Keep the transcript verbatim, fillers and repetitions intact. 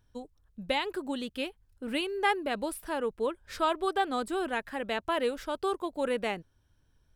ব্যাঙ্কগুলিকে ঋণদান ব্যবস্থার ওপর সর্বদা নজর রাখার ব্যাপারেও সতর্ক করে দেন।